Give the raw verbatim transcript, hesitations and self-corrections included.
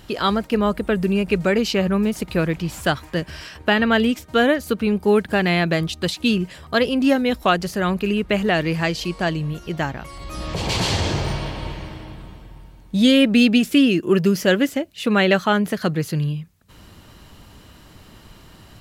की आमद के मौके पर दुनिया के बड़े शहरों में सिक्योरिटी सख्त। पैनामा लीक्स पर सुप्रीम कोर्ट का नया बेंच तश्कील और इंडिया में ख्वाजा सराओं के लिए पहला रिहायशी तालीमी इदारा। ये बीबीसी उर्दू सर्विस है। शुमाइला खान से खबरें सुनिए।